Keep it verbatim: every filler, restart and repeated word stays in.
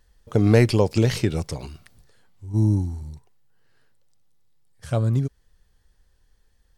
Welke meetlat leg je dat dan? Oeh. Gaan we een nieuwe...